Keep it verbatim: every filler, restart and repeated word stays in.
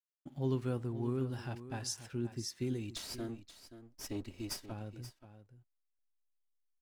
All over the world have passed through this village, son, said his father.